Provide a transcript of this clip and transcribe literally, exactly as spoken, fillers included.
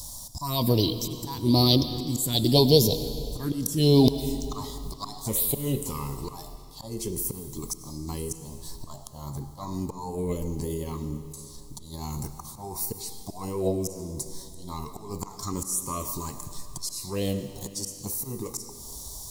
poverty. Keep that in mind. Decide to go visit. thirty-two. The food though, like Cajun food looks amazing. Like uh, the gumbo and the um, the uh, the crawfish boils and you know all of that kind of stuff. Like the shrimp. It just the food looks